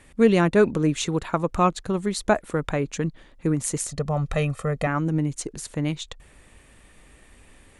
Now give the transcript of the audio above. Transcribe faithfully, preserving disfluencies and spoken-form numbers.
Really, I don't believe she would have a particle of respect for a patron who insisted upon paying for a gown the minute it was finished.